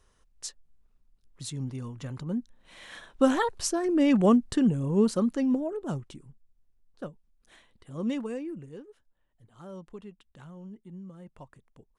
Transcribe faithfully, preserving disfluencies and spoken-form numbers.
resumed the old gentleman, perhaps I may want to know something more about you. So, tell me where you live, and I'll put it down in my pocket-book.